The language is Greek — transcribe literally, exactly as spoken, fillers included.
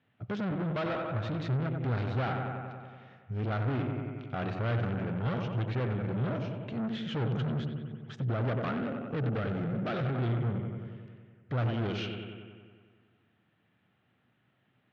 Παίζανε λοιπόν μπάλα, Βασίλη, σε μια πλαγιά. Δηλαδή, αριστερά ήταν ο γκρεμός, δεξιά ήταν ο γκρεμός και εμείς ισορροπούσαμε στην πλαγιά πάνω, δεν την παραγγείλουμε. Μπάλα θέλει λοιπόν πλαγίος